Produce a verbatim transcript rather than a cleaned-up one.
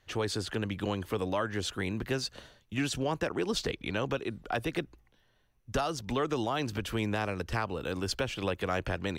choice is going to be going for the larger screen because you just want that real estate, you know? But it, I think it does blur the lines between that and a tablet, especially like an iPad mini.